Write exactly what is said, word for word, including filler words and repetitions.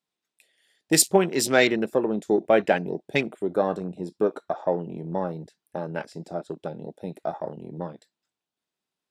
This point is made in the following talk by Daniel Pink regarding his book A Whole New Mind, and that's entitled Daniel Pink, A Whole New Mind.